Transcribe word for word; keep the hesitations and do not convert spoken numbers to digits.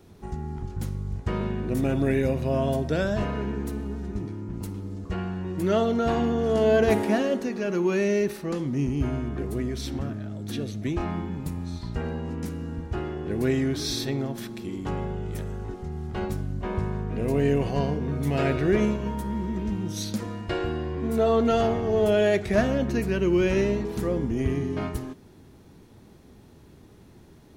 The memory of all that. No, no, they can't take that away from me. The way you smile just beams. The way you sing off key. The way you haunt my dreams. No, no, I can't take that away from me.